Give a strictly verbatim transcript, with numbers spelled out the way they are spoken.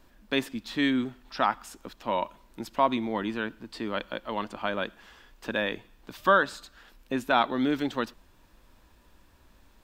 basically two tracks of thought. There's probably more. These are the two I, I wanted to highlight today. The first is that we're moving towards